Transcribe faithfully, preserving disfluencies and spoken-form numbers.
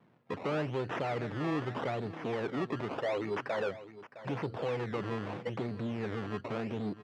The fans were excited, he was excited for it. You could just tell he was kind of disappointed that his debut and his return didn't